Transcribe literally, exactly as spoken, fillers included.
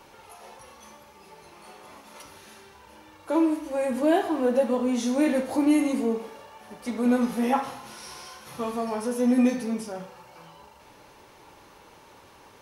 Comme vous pouvez voir, on a d'abord y joué le premier niveau. Le petit bonhomme vert. Enfin, moi, ça c'est Looney Tunes, ça.